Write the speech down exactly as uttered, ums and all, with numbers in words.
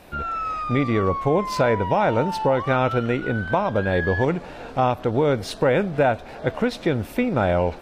Media reports say the violence broke out in the Imbaba neighbourhood after word spread that a Christian female